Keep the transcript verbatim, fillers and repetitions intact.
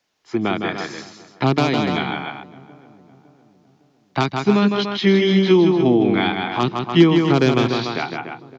妻です。ただいま、竜巻注意情報が発表されました。